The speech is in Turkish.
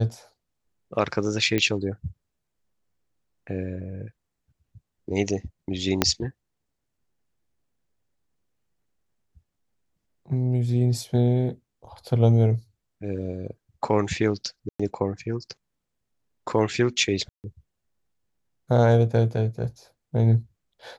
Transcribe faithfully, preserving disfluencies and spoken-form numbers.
Evet. Arkada da şey çalıyor. Ee, neydi müziğin ismi? Müziğin ismini hatırlamıyorum. Ee, Cornfield. Neydi Cornfield? Cornfield Chase. Ha, evet evet evet evet. Aynen.